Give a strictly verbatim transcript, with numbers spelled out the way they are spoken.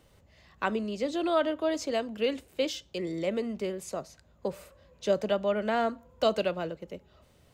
আমি নিজের জন্য অর্ডার করেছিলাম grilled fish in lemon deal sauce. উফ, যতটা বড় নাম ততটা ভালো খেতে।